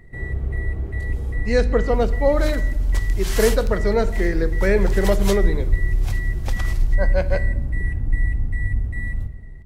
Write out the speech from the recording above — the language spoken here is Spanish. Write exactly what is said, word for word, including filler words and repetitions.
diez personas pobres y treinta personas que le pueden meter más o menos dinero.